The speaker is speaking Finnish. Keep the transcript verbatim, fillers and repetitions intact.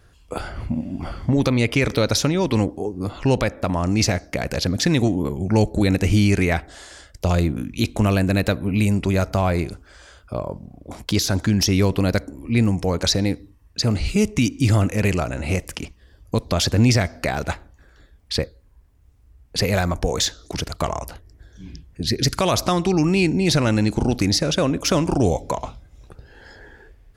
muutamia kertoja tässä on joutunut lopettamaan nisäkkäitä, esimerkiksi niin kuin loukkuja näitä hiiriä tai ikkunan lentäneitä lintuja tai kissan kynsiin joutuneita linnunpoikasia, niin se on heti ihan erilainen hetki ottaa sitä nisäkkäältä se, se elämä pois kuin sitä kalalta. Sitten kalasta on tullut niin, niin sellainen niin kuin rutiini, se on, se on, se on ruokaa.